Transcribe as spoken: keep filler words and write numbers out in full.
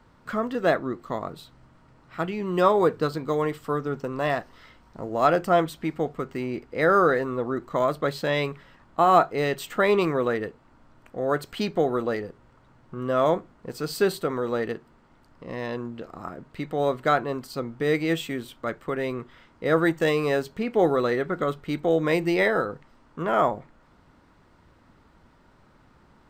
come to that root cause? How do you know it doesn't go any further than that? A lot of times people put the error in the root cause by saying, ah, it's training related, or it's people related. No, it's a system related. And uh, people have gotten into some big issues by putting everything as people related because people made the error. No.